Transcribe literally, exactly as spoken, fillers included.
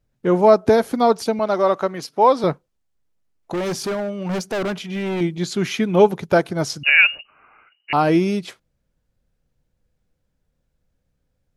Eu vou até final de semana agora com a minha esposa conhecer um restaurante de, de sushi novo que tá aqui na cidade. Aí, tipo,